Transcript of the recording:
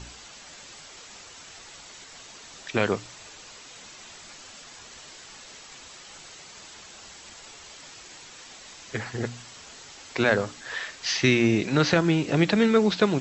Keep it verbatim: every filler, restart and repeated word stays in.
Claro, claro. Sí, no sé, a mí, a mí también me gusta mucho.